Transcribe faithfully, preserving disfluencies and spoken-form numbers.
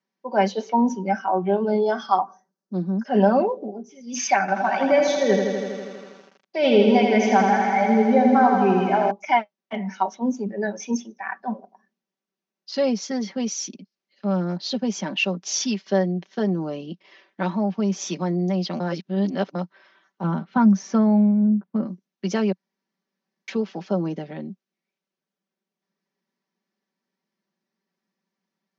不管是风景也好，人文也好，嗯哼。可能我自己想的话，应该是被那个小男孩宁愿冒雨也要看好风景的那种心情打动了吧。所以是会喜呃，是会享受气氛、氛围，然后会喜欢那种呃，不是那个呃放松，或比较有舒服氛围的人。